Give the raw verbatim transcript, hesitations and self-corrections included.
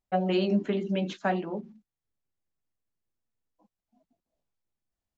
A lei, infelizmente, falhou.